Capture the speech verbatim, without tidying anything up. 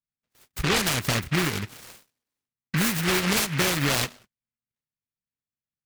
Again, that sounds weird. Usually, we're not there yet.